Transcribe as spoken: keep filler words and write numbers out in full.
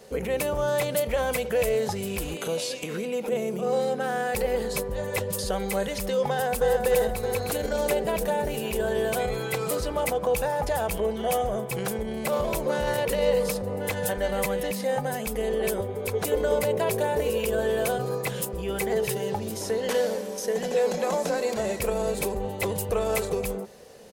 We drink the wine, they drive me crazy, cause it really pay me. Oh my days, somebody steal my baby. You know that I carry your love. This mama go back up, oh no. Mm. Oh my days, I never want to share my girl. You know that I carry your love. You never me say love, say love. Don't carry my cross, go, go, cross, go.